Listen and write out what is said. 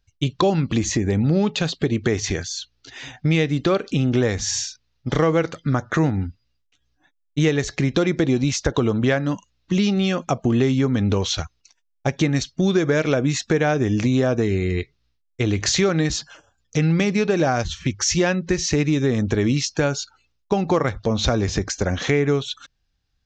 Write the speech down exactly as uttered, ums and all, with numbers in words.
y cómplice de muchas peripecias, mi editor inglés, Robert McCrum, y el escritor y periodista colombiano Plinio Apuleyo Mendoza, a quienes pude ver la víspera del día de elecciones en medio de la asfixiante serie de entrevistas con corresponsales extranjeros